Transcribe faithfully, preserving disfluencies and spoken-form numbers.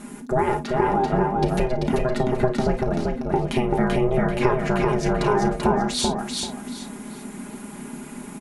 Grant, Grant defeated Pemberton quickly and came very near capturing his entire force.